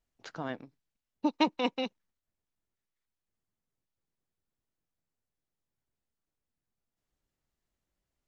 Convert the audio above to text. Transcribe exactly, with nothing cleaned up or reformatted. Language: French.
quand même.